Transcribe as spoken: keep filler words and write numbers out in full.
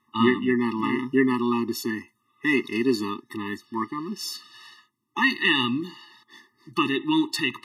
Um, you're, you're not allowed. You're not allowed to say, "Hey, Ada's out. Can I work on this?" I am, but it won't take